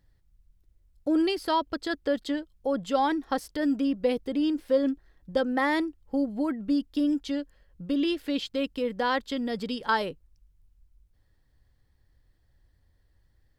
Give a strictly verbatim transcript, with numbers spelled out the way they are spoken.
उन्नी सौ पच्चतर च, ओह् जान हस्टन दी बेहतरीन film the man who would be king च बिली फिश दे किरदार च नजरी आए।